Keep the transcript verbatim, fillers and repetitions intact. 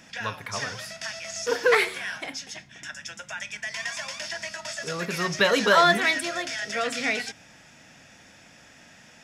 Love the colors. Look at his little belly button. Oh, it's reminds me of like Girls' Generation.